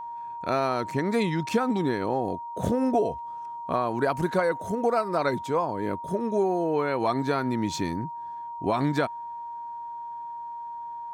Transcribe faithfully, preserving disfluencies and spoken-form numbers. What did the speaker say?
아, 굉장히 유쾌한 분이에요. 콩고. 아, 우리 아프리카의 콩고라는 나라 있죠. 예, 콩고의 왕자님이신 왕자.